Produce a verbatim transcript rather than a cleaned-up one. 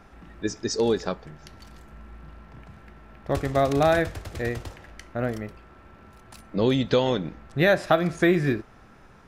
This this always happens. Talking about life. Okay, I know what you mean. No, you don't. Yes, having phases.